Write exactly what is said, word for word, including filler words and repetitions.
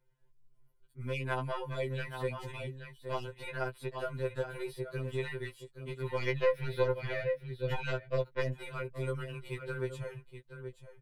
ਮੀਨਾਮਾ wild sanctuary ਭਾਰਤੀ ਰਾਜ ਸਿੱਕਮ ਦੇ ਦੱਖਣੀ ਸਿੱਕਮ ਜ਼ਿਲ੍ਹੇ ਵਿੱਚ ਇੱਕ ਵਾਈਲਡ ਲਾਈਫ ਰਿਜ਼ਰਵ ਹੈ ਜੋ ਲਗਭਗ ਪੈਂਤੀ ਵਰਗ ਕਿਲੋਮੀਟਰ ਖੇਤਰ ਵਿੱਚ ਹੈ